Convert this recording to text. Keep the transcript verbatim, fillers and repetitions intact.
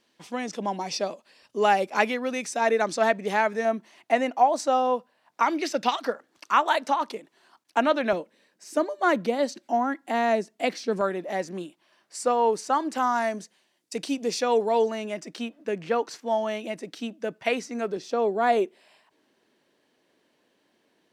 friends come on my show. Like, I get really excited. I'm so happy to have them. And then also, I'm just a talker. I like talking. Another note, some of my guests aren't as extroverted as me. So sometimes to keep the show rolling and to keep the jokes flowing and to keep the pacing of the show right,